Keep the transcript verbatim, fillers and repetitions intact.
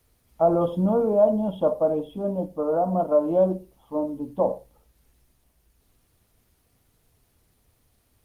A los nueve años apareció en el programa radial "From the Top".